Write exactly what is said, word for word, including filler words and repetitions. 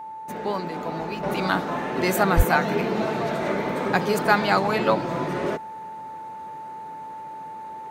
Responde como víctima de esa masacre. Aquí está mi abuelo